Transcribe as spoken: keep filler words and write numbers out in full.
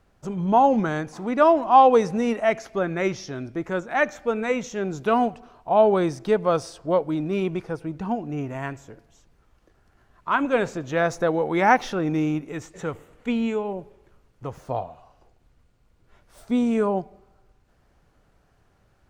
moments, we don't always need explanations, because explanations don't always give us what we need, because we don't need answers. I'm going to suggest that what we actually need is to feel the fall. Feel